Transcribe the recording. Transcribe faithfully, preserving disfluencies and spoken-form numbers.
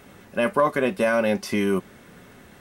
And I've broken it down into